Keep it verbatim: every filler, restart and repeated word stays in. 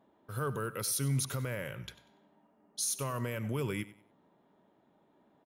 Herbert assumes command. Starman Willie